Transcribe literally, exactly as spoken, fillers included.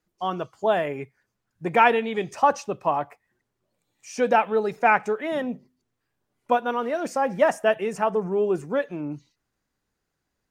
on the play. The guy didn't even touch the puck. Should that really factor in? But then on the other side, yes, that is how the rule is written.